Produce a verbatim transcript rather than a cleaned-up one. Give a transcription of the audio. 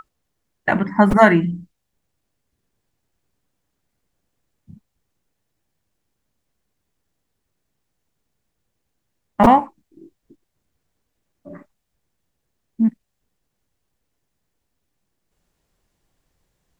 لا بتهزري. اه.